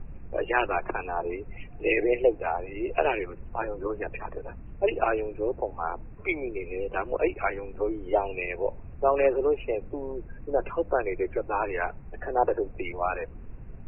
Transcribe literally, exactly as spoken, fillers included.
ရတာခန္ဓာတွေလေပင်လှုပ်တာတွေအဲ့ဒါတွေကိုအာယုံကြောညာပြတယ်လားအဲ့ဒီအာယုံကြောပုံမှာပြီးမိနေတယ်ဒါမှမဟုတ်အဲ့ဒီအာယုံကြောကြီးရောင်နေပေါ့ရောင်နေဆိုလို့ရှိရင်သူကထောက်ပံ့နေတဲ့ကြွသားတွေကခန္ဓာတစ်ခုတည်သွားတယ်